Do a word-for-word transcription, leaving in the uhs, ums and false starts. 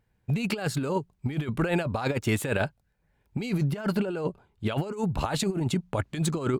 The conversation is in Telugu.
డి క్లాసులో మీరు ఎప్పుడైనా బాగా చేశారా? మీ విద్యార్థులలో ఎవరూ భాష గురించి పట్టించుకోరు.